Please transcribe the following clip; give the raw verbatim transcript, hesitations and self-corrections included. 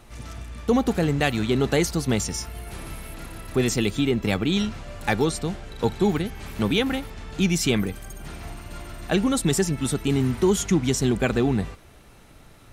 Toma tu calendario y anota estos meses. Puedes elegir entre abril, agosto, octubre, noviembre y diciembre. Algunos meses incluso tienen dos lluvias en lugar de una.